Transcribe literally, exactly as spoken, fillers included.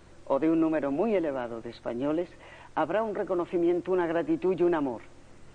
o de un número muy elevado de españoles, habrá un reconocimiento, una gratitud y un amor